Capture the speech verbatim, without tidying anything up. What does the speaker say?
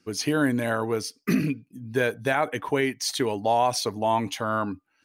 was hearing there was that that equates to a loss of long-term